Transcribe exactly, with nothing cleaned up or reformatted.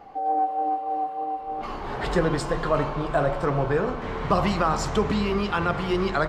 Chtěli byste kvalitní elektromobil? Baví vás dobíjení a nabíjení elektromobilu?